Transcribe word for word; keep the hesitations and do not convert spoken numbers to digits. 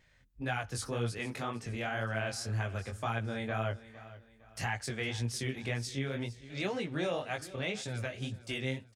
not disclose income to the I R S and have like a five million dollars tax evasion suit against you. I mean, the only real explanation is that he didn't